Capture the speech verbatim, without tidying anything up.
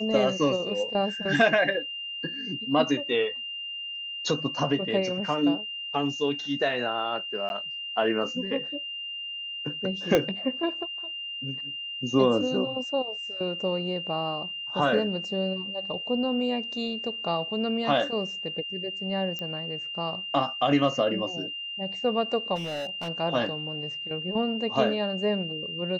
スターソースを、ウスターソース。混ぜて、ちょっと食べて、ちょっと感感想を聞きたいなーってはありますね。ぜひ。そうなんですよ。中濃ソースといえば、私はい、全部中濃、なんかお好み焼きとか、お好み焼きはい。ソースって別々にあるじゃないですか。あ、あります、あります。でも、焼きそばとかもなんかあるはい、と思うんですけど、基本的はい。にあの全部ブル